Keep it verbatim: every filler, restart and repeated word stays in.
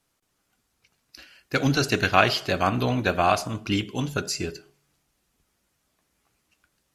Der unterste Bereich der Wandung der Vasen blieb unverziert.